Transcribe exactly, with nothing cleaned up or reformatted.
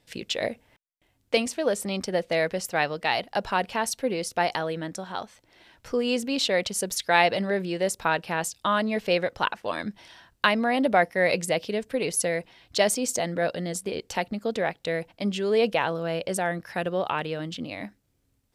future. Thanks for listening to the Therapist Thrival Guide, a podcast produced by Ellie Mental Health. Please be sure to subscribe and review this podcast on your favorite platform. I'm Miranda Barker, executive producer, Jesse Stenbroten is the technical director, and Julia Galloway is our incredible audio engineer.